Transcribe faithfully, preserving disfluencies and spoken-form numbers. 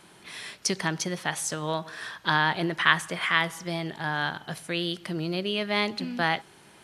to come to the festival. Uh, in the past, it has been a, a free community event, mm-hmm. but